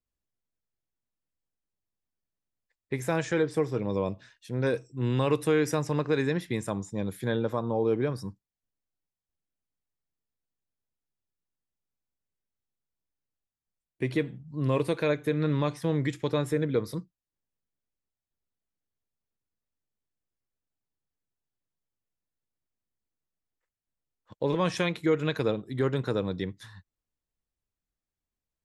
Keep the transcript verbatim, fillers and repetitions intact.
Peki sana şöyle bir soru sorayım o zaman. Şimdi Naruto'yu sen sonuna kadar izlemiş bir insan mısın? Yani finaline falan ne oluyor biliyor musun? Peki Naruto karakterinin maksimum güç potansiyelini biliyor musun? O zaman şu anki gördüğüne kadar, gördüğün kadarını diyeyim.